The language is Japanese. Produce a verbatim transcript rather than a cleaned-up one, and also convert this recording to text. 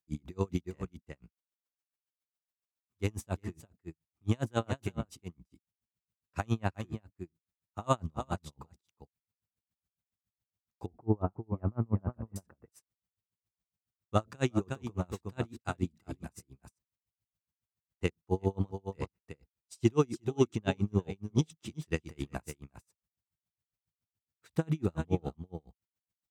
理料理料理店。原作、宮沢賢治。漢訳、阿波野真紀子。ここは山の中です。若い男が二人歩いています。鉄砲を持って、白い大きな犬をにひき連れています。二人はもう、